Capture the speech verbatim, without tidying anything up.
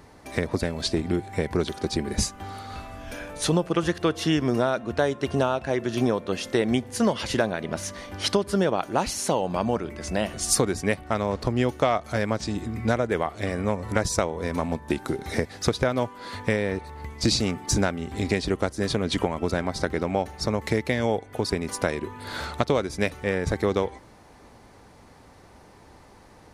えー、保全をしている、えー、プロジェクトチームです。そのプロジェクトチームが具体的なアーカイブ事業としてみっつの柱があります。ひとつめはらしさを守るですね。そうですね。あの富岡町ならではのらしさを守っていく、そしてあの、えー地震、津波、原子力発電所の事故がございましたけれども、その経験を後世に伝える。あとはですね、えー、先ほど